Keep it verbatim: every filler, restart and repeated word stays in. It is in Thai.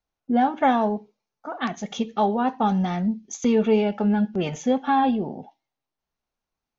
แล้วเราก็อาจจะคิดเอาว่าตอนนั้นซีเลียกำลังเปลี่ยนเสื้อผ้าอยู่